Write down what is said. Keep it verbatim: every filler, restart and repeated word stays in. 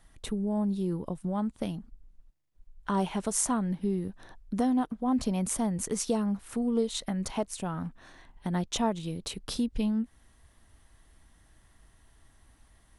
to warn you of one thing. I have a son who, though not wanting in sense, is young, foolish, and headstrong, and I charge you to keep him